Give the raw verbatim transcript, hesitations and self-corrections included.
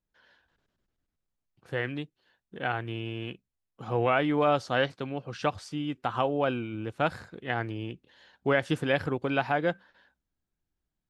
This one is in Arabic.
فاهمني؟ يعني هو ايوه صحيح طموحه الشخصي تحول لفخ يعني، وقع فيه في الاخر وكل حاجة.